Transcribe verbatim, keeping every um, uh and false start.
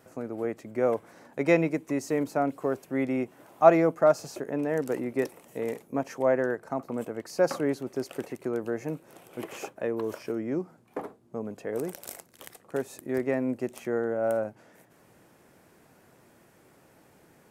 Definitely the way to go. Again, you get the same Soundcore three D audio processor in there, but you get a much wider complement of accessories with this particular version, which I will show you momentarily. Of course, you again get your uh,